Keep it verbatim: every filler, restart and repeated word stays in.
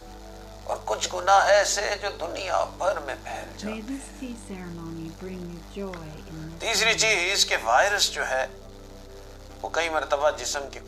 और कुछ गुनाह ऐसे जो दुनिया भर में फैल जाते हैं। तीसरी चीज के वायरस जो है वो कई मरतबा जिस्म के